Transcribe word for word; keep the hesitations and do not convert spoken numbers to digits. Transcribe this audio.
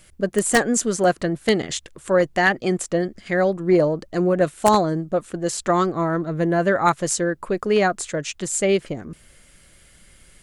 But the sentence was left unfinished, for at that instant Harold reeled and would have fallen but for the strong arm of another officer quickly outstretched to save him.